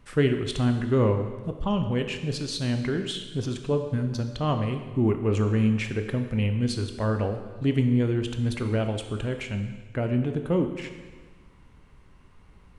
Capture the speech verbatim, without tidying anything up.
afraid it was time to go, upon which Missus Sanders, Missus Clubmans, and Tommy, who it was arranged should accompany Missus Bartle, leaving the others to Mister Rattle's protection, got into the coach.